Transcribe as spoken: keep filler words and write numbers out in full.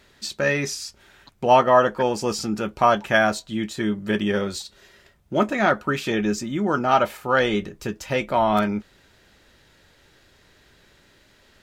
Space, blog articles, listen to podcasts, YouTube videos. One thing I appreciated is that you were not afraid to take on